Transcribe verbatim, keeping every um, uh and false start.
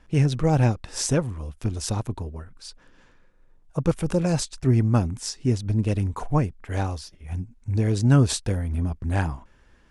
He has brought out several philosophical works, but for the last three months he has been getting quite drowsy, and there is no stirring him up now.